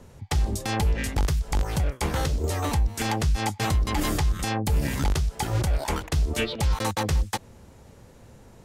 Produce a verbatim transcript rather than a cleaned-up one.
This one.